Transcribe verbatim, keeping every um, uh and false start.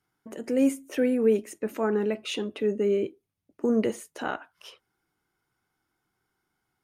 at least three weeks before an election to the Bundestag.